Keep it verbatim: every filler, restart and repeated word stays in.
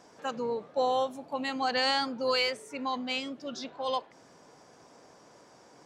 do povo comemorando esse momento de colocar